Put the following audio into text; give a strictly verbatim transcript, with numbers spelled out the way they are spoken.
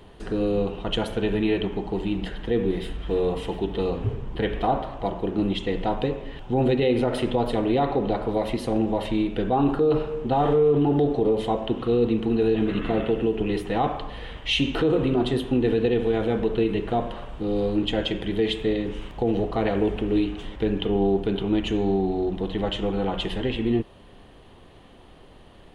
Că această revenire după COVID trebuie făcută treptat, parcurgând niște etape. Vom vedea exact situația lui Iacob, dacă va fi sau nu va fi pe bancă, dar mă bucură faptul că, din punct de vedere medical, tot lotul este apt și că, din acest punct de vedere, voi avea bătăi de cap în ceea ce privește convocarea lotului pentru, pentru meciul împotriva celor de la C F R și bine.